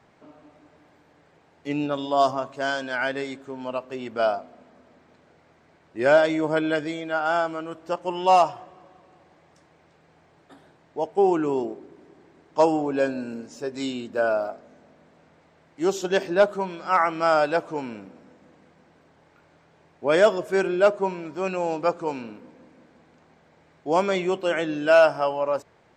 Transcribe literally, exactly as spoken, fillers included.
إن الله كان عليكم رقيبا يا أيها الذين آمنوا اتقوا الله وقولوا قولا سديدا يصلح لكم أعمالكم ويغفر لكم ذنوبكم ومن يطع الله ورسوله